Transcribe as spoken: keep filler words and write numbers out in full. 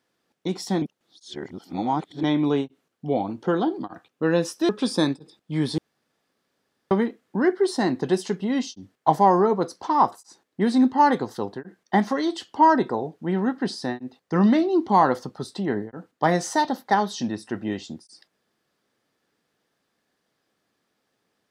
extend certain format, namely one per landmark, whereas this is represented using. So we represent the distribution of our robot's paths using a particle filter, and for each particle we represent the remaining part of the posterior by a set of Gaussian distributions.